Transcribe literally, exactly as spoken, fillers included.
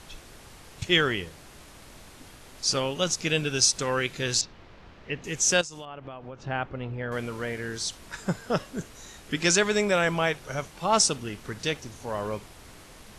Period. So let's get into this story, because it, it says a lot about what's happening here in the Raiders. Because everything that I might have possibly predicted for our